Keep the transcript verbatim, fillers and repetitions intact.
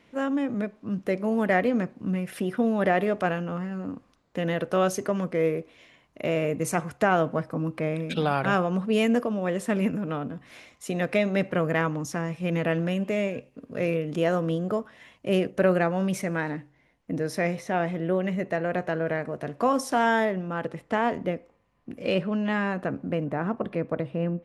Dame, me- tengo un horario, me, me fijo un horario para no eh, tener todo así como que eh, desajustado, pues como que, ah, Claro. vamos viendo cómo vaya saliendo, no, no, sino que me programo, o sea, generalmente eh, el día domingo eh, programo mi semana. Entonces, sabes, el lunes de tal hora a tal hora hago tal cosa, el martes tal, de- es una tam- ventaja porque, por ejemplo,